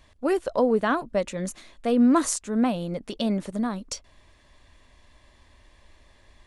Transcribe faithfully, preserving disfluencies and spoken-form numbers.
With or without bedrooms, they must remain at the inn for the night.